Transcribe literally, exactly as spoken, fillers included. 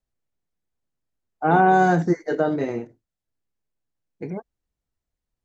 Ah, sí, yo también.